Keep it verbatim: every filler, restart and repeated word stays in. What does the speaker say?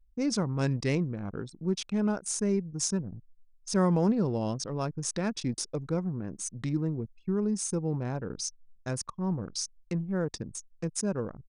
These are mundane matters which cannot save the sinner. Ceremonial laws are like the statutes of governments dealing with purely civil matters, as commerce, inheritance, et cetera.